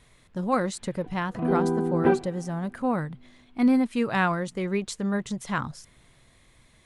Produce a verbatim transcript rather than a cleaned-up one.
The horse took a path across the forest of his own accord, and in a few hours they reached the merchant's house.